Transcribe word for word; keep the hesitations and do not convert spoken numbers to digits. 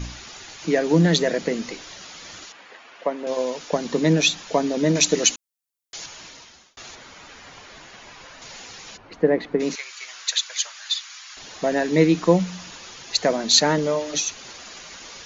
y algunas de repente, cuando, cuanto menos, cuando menos te los... Esta es la experiencia que tienen muchas personas. Van al médico, estaban sanos,